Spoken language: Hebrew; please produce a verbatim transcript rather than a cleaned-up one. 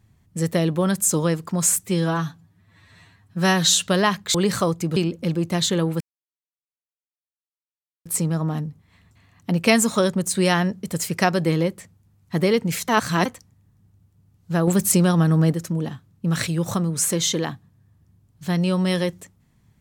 זה את העלבון הצורב כמו סתירה, וההשפלה כשהוליכה אותי בחיל אל ביתה של אהובה צימרמן. אני כן זוכרת מצוין את הדפיקה בדלת, הדלת נפתחת, ואהובה צימרמן עומדת מולה, עם החיוך המעושה שלה. ואני אומרת,